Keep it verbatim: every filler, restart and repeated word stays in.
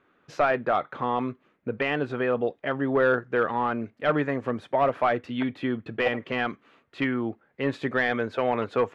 side dot com. The band is available everywhere. They're on everything from Spotify to YouTube to Bandcamp to Instagram and so on and so forth.